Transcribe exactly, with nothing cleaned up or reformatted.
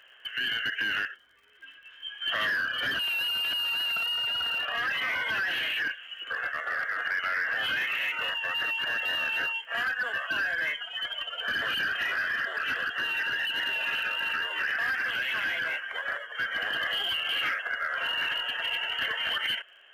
Speed indicator. Power.